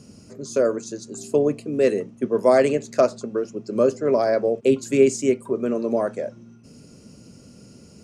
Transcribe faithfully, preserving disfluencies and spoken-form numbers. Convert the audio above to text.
Services is fully committed to providing its customers with the most reliable H V A C equipment on the market.